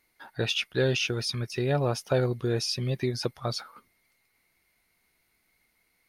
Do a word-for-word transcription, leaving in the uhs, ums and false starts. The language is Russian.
Расщепляющегося материала оставил бы асимметрии в запасах.